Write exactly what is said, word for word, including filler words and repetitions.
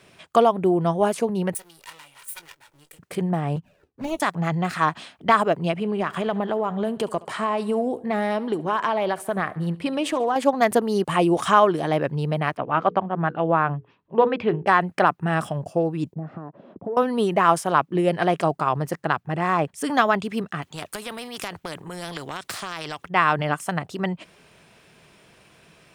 ก็ลองดูเนาะว่าช่วงนี้มันจะมีอะไรลักษณะแบบนี้เกิดขึ้นไหมนอกจากนั้นนะคะดาวแบบนี้พี่อยากให้เรามาระวังเรื่องเกี่ยวกับพายุน้ำหรือว่าอะไรลักษณะนี้พี่ไม่ชัวร์ว่าช่วงนั้นจะมีพายุเข้าหรืออะไรแบบนี้ไหมนะแต่ว่าก็ต้องระมัดระวังรวมไปถึงการกลับมาของโควิดนะคะเพราะว่ามันมีดาวสลับเรือนอะไรเก่าๆมันจะกลับมาได้ซึ่งณวันที่พิมพ์อัดเนี่ยก็ยังไม่มีการเปิดเมืองหรือว่าคลายล็อกดาวน์ในลักษณะที่มัน